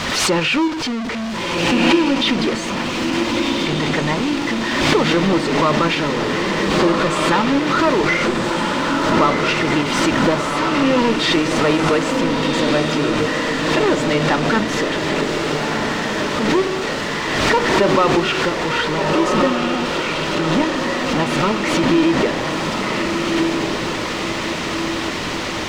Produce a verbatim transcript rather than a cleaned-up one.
Вся желтенькая и пела чудесно. Беда-канарейка тоже музыку обожала, только самую хорошую. Бабушка ей всегда самые лучшие свои пластинки заводила, разные там концерты. Вот как-то бабушка ушла из дома, и я назвал к себе ребят.